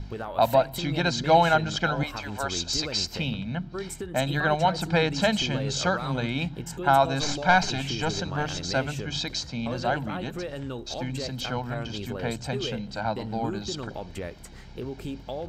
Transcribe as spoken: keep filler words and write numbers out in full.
Uh, but to get us going, I'm just going to read through verse sixteen, and you're going to want to pay attention, certainly, how this passage, just in verse seven through sixteen, as I read it, students and children, just to pay attention to how the Lord is